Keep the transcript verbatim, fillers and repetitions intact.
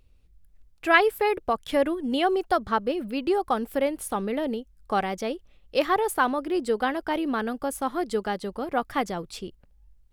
ଟ୍ରାଇଫେଡ୍ ପକ୍ଷରୁ ନିୟମିତ ଭାବେ ଭିଡିଓ କନଫରେନ୍ସ ସମ୍ମିଳନୀ କରାଯାଇ ଏହାର ସାମଗ୍ରୀ ଯୋଗାଣକାରୀମାନଙ୍କ ସହ ଯୋଗାଯୋଗ ରଖାଯାଉଛି ।